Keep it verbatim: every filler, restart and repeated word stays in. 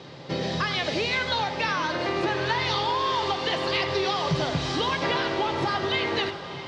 I am here, Lord God, to lay all of this at the altar. Lord God, once I lay this